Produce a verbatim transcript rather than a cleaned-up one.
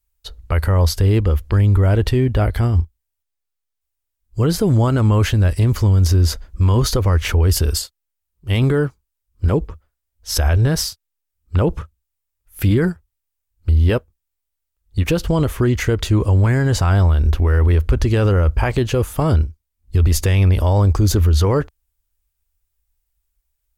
by Carl Stabe of bring gratitude dot com. What is the one emotion that influences most of our choices? Anger? Nope. Sadness? Nope. Fear? Yep. You just won a free trip to Awareness Island, where we have put together a package of fun. You'll be staying in the all-inclusive resort,